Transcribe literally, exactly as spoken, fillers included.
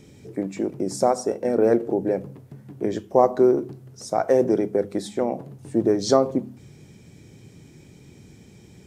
culture. Et ça, c'est un réel problème. Et je crois que ça a des répercussions sur des gens qui